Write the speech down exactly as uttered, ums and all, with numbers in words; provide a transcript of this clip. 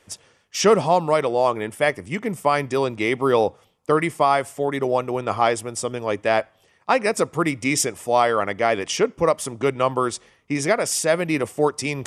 should hum right along. And in fact, if you can find Dillon Gabriel thirty-five, forty to one to win the Heisman, something like that, I think that's a pretty decent flyer on a guy that should put up some good numbers. He's got a seventy to fourteen